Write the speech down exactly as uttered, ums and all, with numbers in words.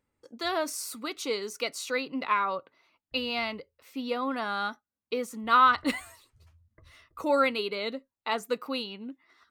the switches get straightened out, and Fiona is not coronated as the queen.